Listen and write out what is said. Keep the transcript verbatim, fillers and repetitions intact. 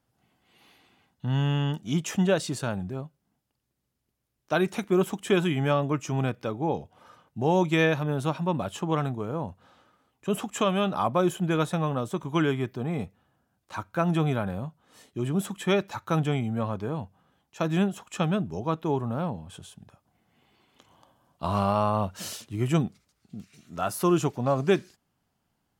음, 이춘자 씨 사연인데요. 딸이 택배로 속초에서 유명한 걸 주문했다고 뭐게 하면서 한번 맞춰보라는 거예요. 전 속초하면 아바이 순대가 생각나서 그걸 얘기했더니 닭강정이라네요. 요즘은 속초에 닭강정이 유명하대요. 차디는 속초하면 뭐가 떠오르나요? 하셨습니다. 아, 이게 좀 낯설으셨구나. 근데